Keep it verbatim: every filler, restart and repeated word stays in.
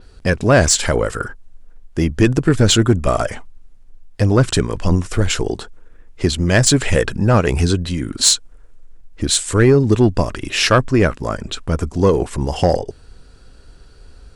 At last, however, they bid the professor goodbye, and left him upon the threshold, his massive head nodding his adieus, his frail little body sharply outlined by the glow from the hall.